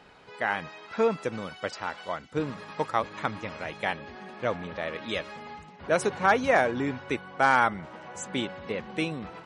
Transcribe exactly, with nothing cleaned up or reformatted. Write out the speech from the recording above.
การเพิ่มจำนวนประชากรผึ้งพวกเขาทำอย่างไรกันเรามีรายละเอียดแล้วสุดท้ายอย่าลืมติดตาม Speed Dating